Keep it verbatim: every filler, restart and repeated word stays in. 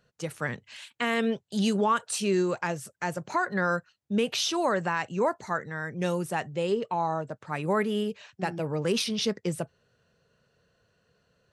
different. And you want to, as, as a partner, make sure that your partner knows that they are the priority, that mm. the relationship is the